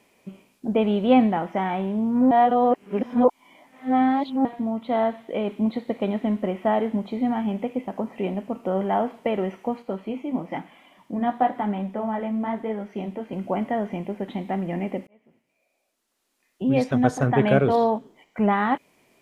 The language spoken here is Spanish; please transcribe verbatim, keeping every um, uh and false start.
de vivienda, o sea, hay muchas, muchas eh, muchos pequeños empresarios, muchísima gente que está construyendo por todos lados, pero es costosísimo, o sea, un apartamento vale más de doscientos cincuenta, doscientos ochenta millones de pesos. Y Uy, es están un bastante caros. apartamento, claro,